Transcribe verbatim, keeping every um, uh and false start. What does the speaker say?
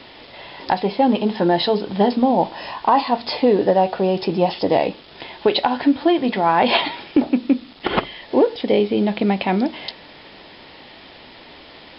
As they say on the infomercials, there's more. I have two that I created yesterday, which are completely dry. Whoops, Daisy knocking my camera.